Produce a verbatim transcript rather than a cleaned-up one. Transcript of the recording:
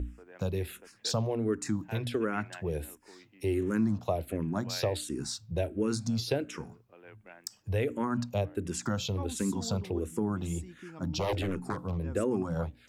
that if someone were to interact with a lending platform like Celsius that was decentral, they aren't at the discretion of a single central authority, a judge in a courtroom in Delaware,